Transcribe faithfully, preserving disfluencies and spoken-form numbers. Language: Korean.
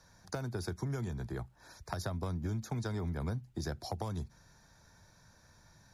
없다는 뜻을 분명히 했는데요. 다시 한번 윤 총장의 운명은 이제 법원이